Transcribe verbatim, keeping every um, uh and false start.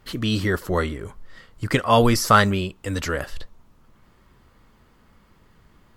be here for you. You can always find me in the drift.